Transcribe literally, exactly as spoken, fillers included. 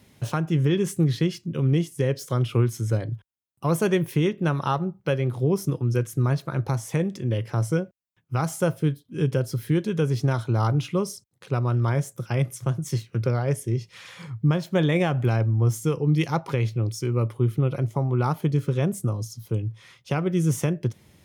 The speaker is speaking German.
Er fand die wildesten Geschichten, um nicht selbst dran schuld zu sein. Außerdem fehlten am Abend bei den großen Umsätzen manchmal ein paar Cent in der Kasse, was dafür, äh, dazu führte, dass ich nach Ladenschluss, Klammern meist dreiundzwanzig Uhr dreißig, manchmal länger bleiben musste, um die Abrechnung zu überprüfen und ein Formular für Differenzen auszufüllen. Ich habe diese Cent